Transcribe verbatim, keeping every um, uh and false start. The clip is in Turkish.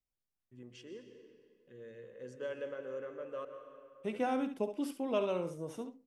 bir şeyi e, ezberlemen, öğrenmen daha... Peki abi toplu sporlarla aranız nasıl?